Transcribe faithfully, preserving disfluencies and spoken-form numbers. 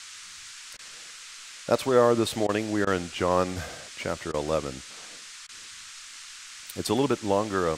That's where we are this morning. We are in John chapter eleven. It's a little bit longer a,